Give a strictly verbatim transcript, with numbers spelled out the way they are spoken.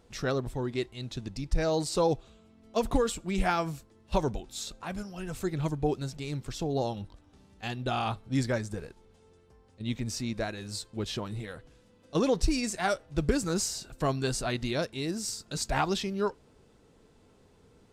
trailer before we get into the details. So, of course, we have hoverboats. I've been wanting a freaking hoverboat in this game for so long, and uh, these guys did it. And you can see that is what's showing here. A little tease at the business from this idea is establishing your